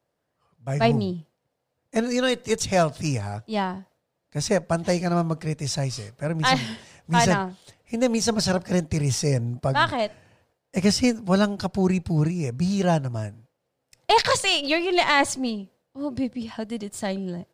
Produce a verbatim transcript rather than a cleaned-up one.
By, By me. And you know, it, it's healthy, ha? Yeah. Kasi pantay ka naman mag-criticize eh. Pero minsan, ah, minsan, ano? Hindi, minsan masarap ka rin tirisin. Pag, bakit? Eh kasi walang kapuri-puri eh. Bihira naman. Eh kasi, you're gonna ask me, oh baby, how did it sound like?